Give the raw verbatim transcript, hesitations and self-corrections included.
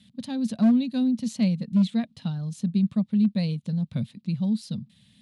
But I was only going to say that these reptiles have been properly bathed and are perfectly wholesome.